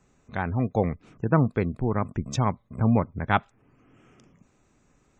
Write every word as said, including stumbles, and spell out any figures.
การฮ่องกงจะต้องเป็นผู้รับผิดชอบทั้งหมดนะครับ